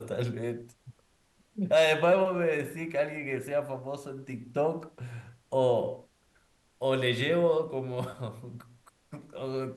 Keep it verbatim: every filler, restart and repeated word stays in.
totalmente. Además, vos me decís que alguien que sea famoso en TikTok o, o le llevo como, o